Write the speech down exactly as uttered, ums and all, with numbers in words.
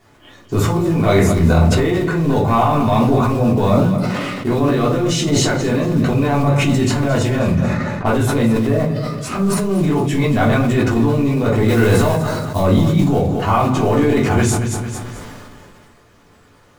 소개 좀 하겠습니다. 제일 큰 거 괌 왕복 항공권. 요거는 여덟 시 시작되는 동네 한바 퀴즈 참여하시면 받을 수가 있는데 삼승 기록 중인 남양주의 도동님과 대결을 해서 어, 이기고 다음 주 월요일에 결승